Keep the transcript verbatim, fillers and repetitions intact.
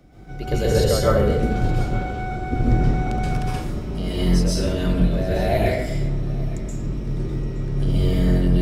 Because I started it. And so now I'm going to go back.